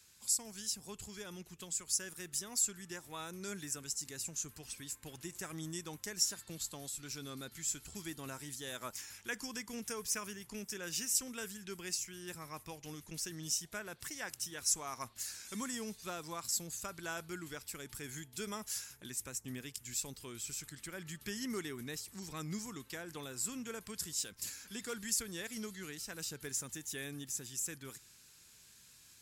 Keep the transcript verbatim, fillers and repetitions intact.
Sans vie, retrouvé à Montcoutan-sur-Sèvre, et bien celui d'Erwan. Les investigations se poursuivent pour déterminer dans quelles circonstances le jeune homme a pu se trouver dans la rivière. La Cour des comptes a observé les comptes et la gestion de la ville de Bressuire, un rapport dont le conseil municipal a pris acte hier soir. Mauléon va avoir son Fab Lab, l'ouverture est prévue demain. L'espace numérique du centre socioculturel du pays mauléonais ouvre un nouveau local dans la zone de la poterie. L'école buissonnière inaugurée à la Chapelle Saint-Étienne, il s'agissait de